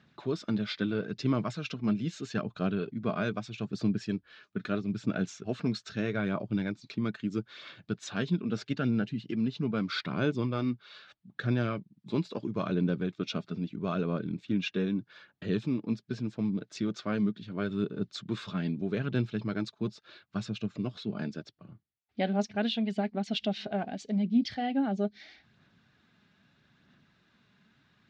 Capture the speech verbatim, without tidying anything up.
Kurs an der Stelle. Äh, Thema Wasserstoff, man liest es ja auch gerade überall. Wasserstoff ist so ein bisschen, wird gerade so ein bisschen als Hoffnungsträger ja auch in der ganzen Klimakrise bezeichnet. Und das geht dann natürlich eben nicht nur beim Stahl, sondern kann ja sonst auch überall in der Weltwirtschaft, also nicht überall, aber in vielen Stellen helfen, uns ein bisschen vom C O zwei möglicherweise äh, zu befreien. Wo wäre denn vielleicht mal ganz kurz Wasserstoff noch so einsetzbar? Ja, du hast gerade schon gesagt, Wasserstoff äh, als Energieträger. Also